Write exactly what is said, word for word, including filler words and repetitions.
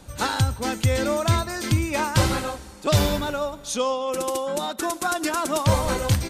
A cualquier hora del día, tómalo, tómalo, solo acompañado. Tómalo.